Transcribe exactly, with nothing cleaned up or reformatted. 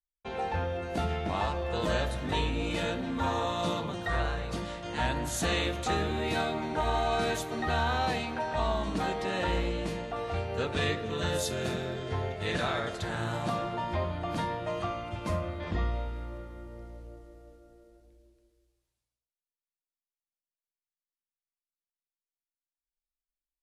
Papa left me and Mama crying, and saved two young boys from dying on the day the big blizzard hit our town.